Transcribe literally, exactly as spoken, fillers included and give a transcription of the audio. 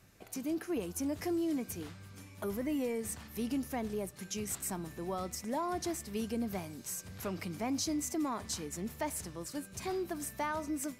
In creating a community. Over the years, Vegan Friendly has produced some of the world's largest vegan events, from conventions to marches and festivals with tens of thousands of